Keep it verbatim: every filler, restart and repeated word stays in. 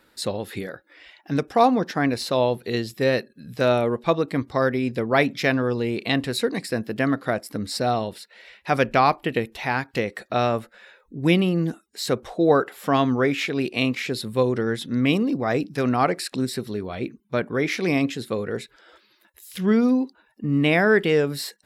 solve here. And the problem we're trying to solve is that the Republican Party, the right generally, and to a certain extent the Democrats themselves have adopted a tactic of winning support from racially anxious voters, mainly white, though not exclusively white, but racially anxious voters, through narratives